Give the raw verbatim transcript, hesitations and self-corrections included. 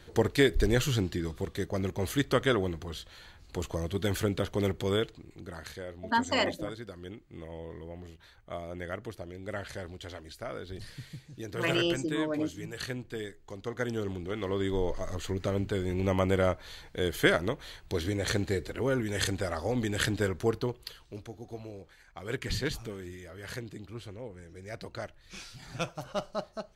¿Por qué? Tenía su sentido, porque cuando el conflicto aquel, bueno, pues pues cuando tú te enfrentas con el poder, granjeas muchas amistades y también, no lo vamos a negar, pues también granjeas muchas amistades. Y, y entonces buenísimo, de repente buenísimo. pues viene gente, con todo el cariño del mundo, ¿eh? No lo digo absolutamente de ninguna manera eh, fea, ¿no? Pues viene gente de Teruel, viene gente de Aragón, viene gente del puerto, un poco como, a ver qué es esto, y había gente incluso, ¿no? Venía a tocar.